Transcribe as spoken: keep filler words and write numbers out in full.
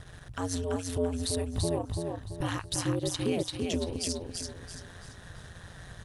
As Lord formed so poor, perhaps he would adhere to the jewels.